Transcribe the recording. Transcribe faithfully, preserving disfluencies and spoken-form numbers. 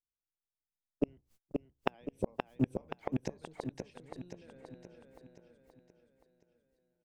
عارف، اه. بتحط صوص البشاميل، آه،